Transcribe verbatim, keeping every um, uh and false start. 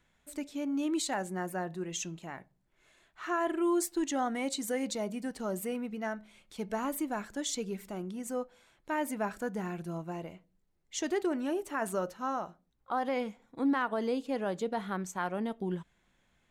گفته که نمیشه از نظر دورشون کرد. هر روز تو جامعه چیزای جدید و تازه‌ای میبینم که بعضی وقتا شگفت‌انگیز و بعضی وقتا دردآوره. شده دنیای تضادها. آره، اون مقاله‌ای که راجع به همسران غول‌ها